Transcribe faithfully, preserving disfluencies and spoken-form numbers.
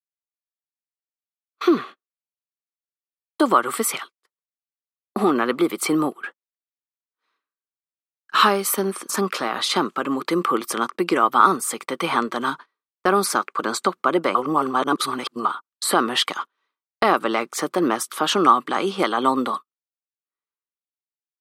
Hm. Då var det officiellt. Hon hade blivit sin mor. Hyacinth Sinclair kämpade mot impulsen att begrava ansiktet i händerna där hon satt på den stoppade bänken Madame Sonekma, sömmerska, överlägset den mest fashionabla i hela London.